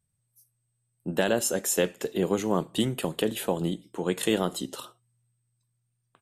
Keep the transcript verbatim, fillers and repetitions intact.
Dallas accepte et rejoint Pink en Californie pour écrire un titre.